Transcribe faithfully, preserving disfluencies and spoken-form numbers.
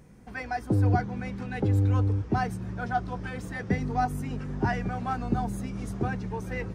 Vem, mas o seu argumento não é de escroto, mas eu já tô percebendo assim. Aí meu mano, não se espante, você